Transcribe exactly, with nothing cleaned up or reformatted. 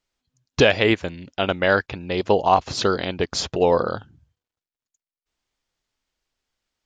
De Haven, an American naval officer and explorer.